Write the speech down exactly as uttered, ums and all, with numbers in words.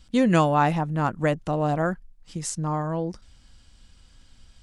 "You know I have not read the letter," he snarled.